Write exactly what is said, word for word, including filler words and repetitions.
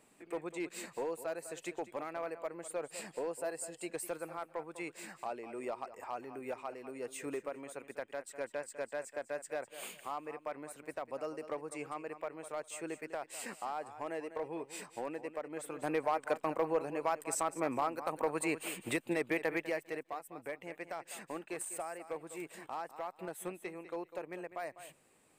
प्रभु जी। ओ सारे सृष्टि को बनाने वाले परमेश्वर, ओ सारे सृष्टि के सृजनहार प्रभु जी, हालेलुया हालेलुया हालेलुया। छू ले परमेश्वर पिता, टच कर टच कर टच कर टच कर। हाँ मेरे परमेश्वर पिता बदल दे प्रभु जी। हाँ मेरे परमेश्वर आज छू ले पिता, आज होने दे प्रभु, होने दे परमेश्वर। धन्यवाद करता हूँ प्रभु और धन्यवाद के साथ मैं मांगता हूँ प्रभु जी, जितने बेटा बेटी आज तेरे पास में बैठे हैं पिता, उनके सारे प्रभु जी आज प्रार्थना सुनते ही उनका उत्तर मिलने पाए।